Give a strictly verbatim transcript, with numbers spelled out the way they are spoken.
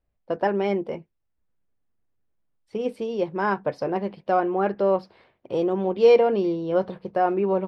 totalmente. Sí, sí, es más, personajes que estaban muertos eh, no murieron y otros que estaban vivos